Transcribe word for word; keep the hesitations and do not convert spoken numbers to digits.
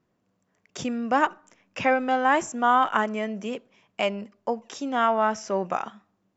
Kimbap Caramelized Maui Onion Dip and Okinawa Soba